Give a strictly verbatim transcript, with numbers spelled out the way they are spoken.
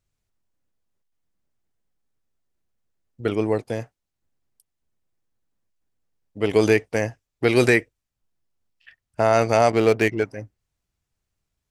बिल्कुल पढ़ते हैं। बिल्कुल देखते हैं। बिल्कुल देख हाँ हाँ, बिल्कुल देख लेते हैं।